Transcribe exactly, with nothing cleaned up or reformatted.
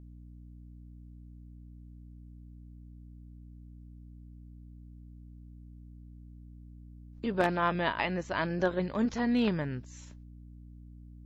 Übernahme eines anderen Unternehmens.